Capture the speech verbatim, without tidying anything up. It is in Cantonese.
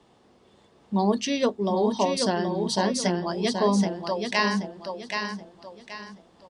我豬肉佬何嘗唔想成為一個舞蹈家